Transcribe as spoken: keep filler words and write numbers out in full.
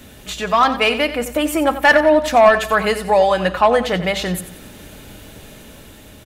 Javon Vavik is facing a federal charge for his role in the college admissions